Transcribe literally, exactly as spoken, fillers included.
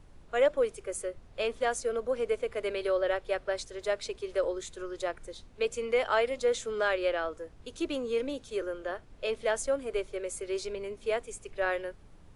Para politikası, enflasyonu bu hedefe kademeli olarak yaklaştıracak şekilde oluşturulacaktır. Metinde ayrıca şunlar yer aldı. iki bin yirmi iki yılında, enflasyon hedeflemesi rejiminin fiyat istikrarını